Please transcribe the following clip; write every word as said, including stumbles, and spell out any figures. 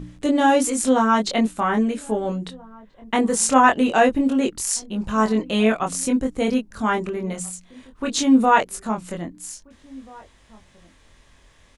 The nose is large and finely formed, and the slightly opened lips impart an air of sympathetic kindliness which invites confidence.